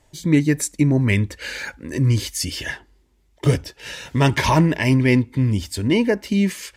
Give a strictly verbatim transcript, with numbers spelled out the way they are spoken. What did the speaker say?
ich mir jetzt im Moment nicht sicher. Gut, man kann einwenden, nicht so negativ,